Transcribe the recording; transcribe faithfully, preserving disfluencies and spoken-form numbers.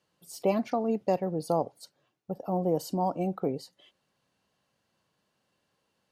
substantially better results with only a small increase